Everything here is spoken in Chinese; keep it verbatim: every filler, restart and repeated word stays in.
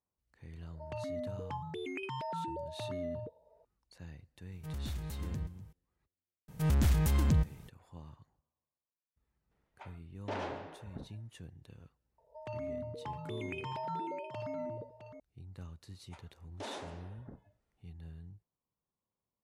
可以让我们知道什么是在对的时间。对的话，可以用最精准的语言结构引导自己的同时，也能